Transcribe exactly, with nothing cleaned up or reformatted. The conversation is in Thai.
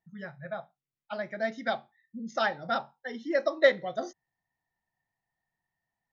กูอยากได้แบบอะไรก็ได้ที่แบบมึงใส่แล้วแบบไอ้เหี้ยต้องเด่นกว่าเจ้า